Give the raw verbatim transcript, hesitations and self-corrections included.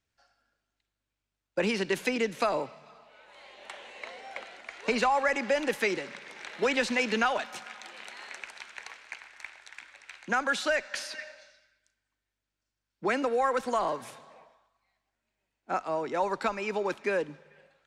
But he's a defeated foe. He's already been defeated. We just need to know it. Number six, win the war with love. Uh-oh, you overcome evil with good.